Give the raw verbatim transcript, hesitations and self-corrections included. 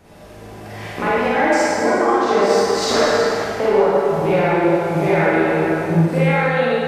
My parents were not just strict, they were very, very, very